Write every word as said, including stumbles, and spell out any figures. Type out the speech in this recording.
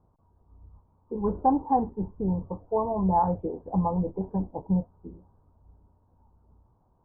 It was sometimes the scene for formal marriages among the different ethnicities.